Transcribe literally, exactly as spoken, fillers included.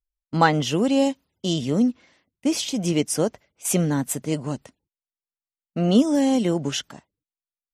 Маньчжурия, июнь тысяча девятьсот семнадцатый год. Милая Любушка,